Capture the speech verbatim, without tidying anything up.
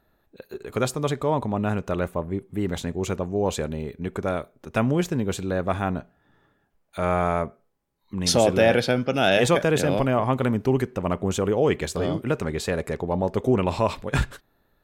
kun tästä on tosi kauan, kun mä oon nähnyt tämän leffan vi- viimeksi niin useita vuosia, niin nyt kun tämä muisti niin silleen vähän ää, niin esoteerisempana ehkä. Esoteerisempana ja hankalimmin tulkittavana kuin se oli oikeastaan. Oli yllättävänkin selkeä, kun vaan malttoi kuunnella hahmoja.